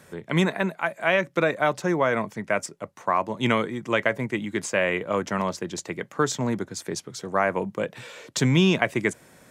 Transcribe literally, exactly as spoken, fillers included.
I mean, and I, I but I, I'll tell you why I don't think that's a problem. You know, like I think that you could say, oh, journalists, they just take it personally because Facebook's a rival. But to me, I think it's